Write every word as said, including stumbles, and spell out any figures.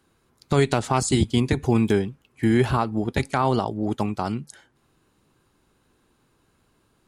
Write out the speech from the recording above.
對突發事件的判斷，與客戶的交流互動等